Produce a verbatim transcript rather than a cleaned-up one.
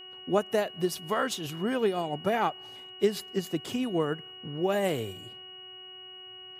what that this verse is really all about is, is the key word, way.